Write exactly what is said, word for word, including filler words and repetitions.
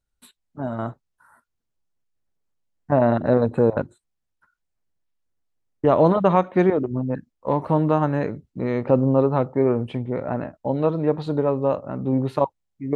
Ha, ha, evet evet. Ya ona da hak veriyorum hani o konuda hani e, kadınlara da hak veriyorum çünkü hani onların yapısı biraz da yani duygusal